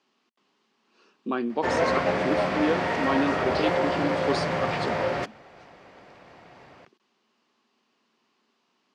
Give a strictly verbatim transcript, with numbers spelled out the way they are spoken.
Mein Boxsack hilft mir, meinen alltäglichen Frust abzubauen.